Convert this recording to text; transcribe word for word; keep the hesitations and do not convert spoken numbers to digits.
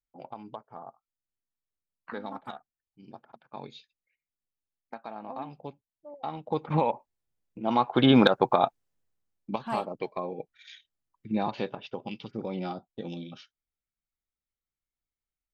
あんバター。これがまた、バターとか美味しい。だからあの、あんこ、あんこと生クリームだとか、バターだとかを組み合わせた人、ほんとすごいなって思います。